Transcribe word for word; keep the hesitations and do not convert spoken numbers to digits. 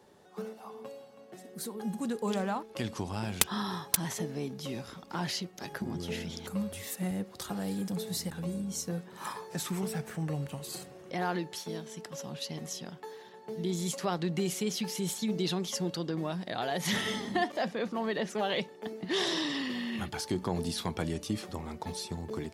Oh là là. Beaucoup de oh là là. Quel courage. Ah, ça va être dur. Ah, je sais pas comment ouais. tu fais. Comment tu fais pour travailler dans ce service? Souvent, ça plombe l'ambiance. Et alors, le pire, c'est quand ça enchaîne sur les histoires de décès successifs des gens qui sont autour de moi. Et alors là, ça, ça peut plomber la soirée. Parce que quand on dit soins palliatifs, dans l'inconscient collectif,